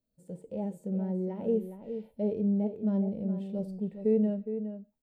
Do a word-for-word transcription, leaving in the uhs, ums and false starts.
das erste Mal live äh, in Mettmann im Schloss Gut Höhne.